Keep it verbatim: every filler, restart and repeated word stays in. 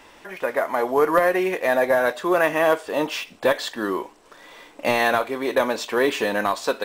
I got my wood ready, and I got a two and a half inch deck screw, and I'll give you a demonstration, and I'll set the